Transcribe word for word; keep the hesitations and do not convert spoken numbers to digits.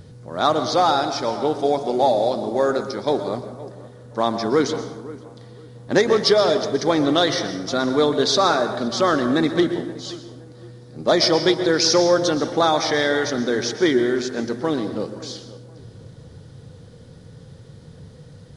For out of Zion shall go forth the law and the word of Jehovah from Jerusalem. And he will judge between the nations, and will decide concerning many peoples. And they shall beat their swords into plowshares, and their spears into pruning hooks.